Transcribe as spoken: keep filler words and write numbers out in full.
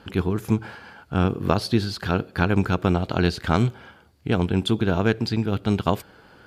geholfen, was dieses Kaliumcarbonat alles kann. Ja, und im Zuge der Arbeiten sind wir auch dann drauf